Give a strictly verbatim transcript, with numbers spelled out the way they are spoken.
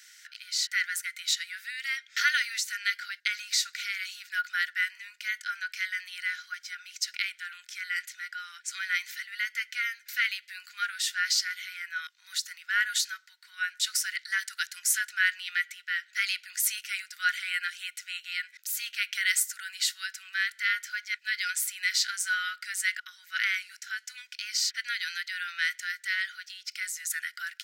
és tervezgetés a jövőre. Hála Istennek, hogy elég sok helyre hívnak már bennünket, annak ellenére, hogy még csak egy dalunk jelent meg az online felületeken. Fellépünk Marosvásárhelyen a mostani városnapokon, sokszor látogatunk Szatmárnémetibe, fellépünk Székelyudvarhelyen a hétvégén, Székelykeresztúron is voltunk már, tehát hogy nagyon színes az a közeg, ahova eljuthatunk, és hát nagyon nagy örömmel tölt el, hogy így kezdőzenekarként